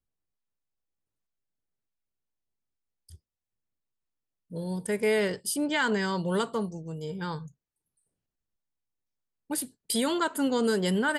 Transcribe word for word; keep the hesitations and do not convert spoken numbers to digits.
오, 되게 신기하네요. 몰랐던 부분이에요. 혹시 비용 같은 거는 옛날에